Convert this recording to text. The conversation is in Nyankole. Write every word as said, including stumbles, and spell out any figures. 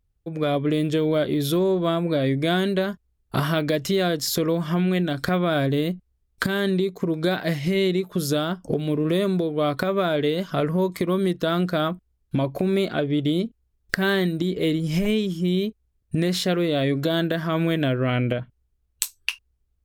bwa burengyerwa izooba bwa Uganda ahagati ya Kisoro hamwe na Kabale kandi kuruga aheri kuza omu rurembo rwa Kabale hariho kilomita nka makumi abiri kandi eri haihi n'esharo ya Uganda hamwe na Rwanda.